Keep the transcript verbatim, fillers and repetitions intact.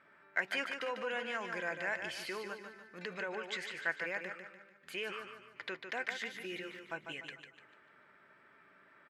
А тех, кто оборонял города и села в добровольческих отрядах, тех, кто также верил в победу.